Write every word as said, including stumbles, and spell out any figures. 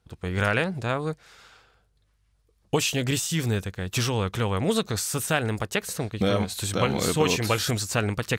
то поиграли, да, вы. Очень агрессивная такая, тяжелая, клевая музыка с социальным подтекстом, да, то есть да, с очень вот... большим социальным подтекстом.